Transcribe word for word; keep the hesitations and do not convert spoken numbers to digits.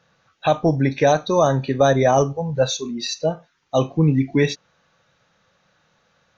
Ha pubblicato anche vari album da solista, alcuni di questi